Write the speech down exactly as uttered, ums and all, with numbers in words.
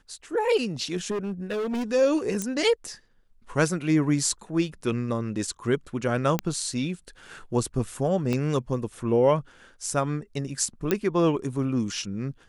Strange you shouldn't know me, though, isn't it? Presently re-squeaked the nondescript, which I now perceived was performing upon the floor some inexplicable evolution